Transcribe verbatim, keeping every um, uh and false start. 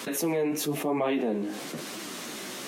Verletzungen zu vermeiden.